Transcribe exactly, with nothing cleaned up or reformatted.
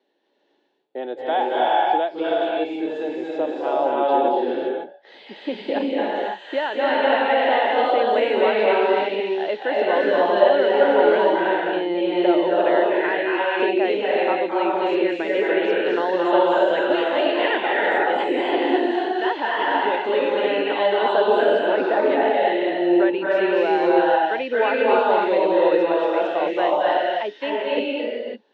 And it's back. So that means this isn't somehow legitimate. yeah. yeah. Yeah, no, I, I felt the same way watching. Uh, first of all, the Taylor home run in the opener, I think I probably scared my neighbors, and all of a sudden I was like, wait, I care about this again. That happened quickly, and all of a sudden I was right back in it and ready to, uh, ready to watch baseball the way that we always watch baseball. But I think